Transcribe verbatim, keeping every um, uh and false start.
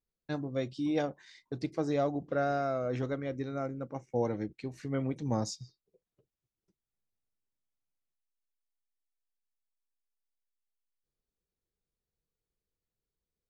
Caramba, velho, que a- eu tenho que fazer algo pra jogar minha adrenalina pra fora, velho, porque o filme é muito massa.